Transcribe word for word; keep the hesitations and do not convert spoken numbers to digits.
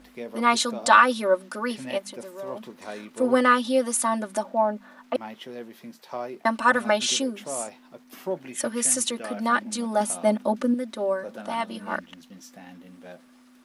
Then I shall die here of grief, answered the road. For when I hear the sound of the horn, I sure everything's tight. jump out of my shoes. So his sister could not do less than open the door with a heavy heart.